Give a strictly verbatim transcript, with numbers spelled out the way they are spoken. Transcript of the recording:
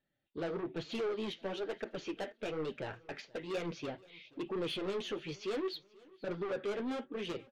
L'agrupació disposa de capacitat tècnica, experiència i coneixements suficients per dur a terme el projecte.